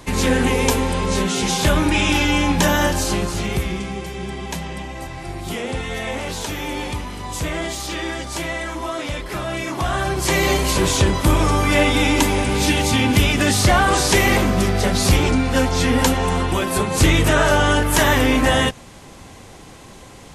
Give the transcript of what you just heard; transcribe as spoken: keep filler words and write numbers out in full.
这里就是生命的奇迹，也许全世界我也可以忘记，只是不愿意失去你的消息，你掌心的痣我总记得在哪里。